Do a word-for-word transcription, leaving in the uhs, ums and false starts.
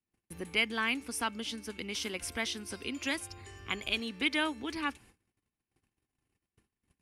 the deadline for submissions of initial expressions of interest, and any bidder would have